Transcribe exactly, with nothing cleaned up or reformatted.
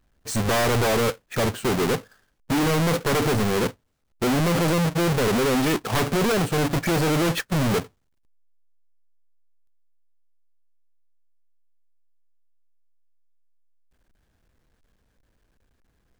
Siz bağıra bağıra şarkı söylüyorlar. Bir inanılmaz para kazanıyorlar. Ve bundan kazandıkları paralar bence hakları yani sonuçta piyasada böyle çıktı bunda.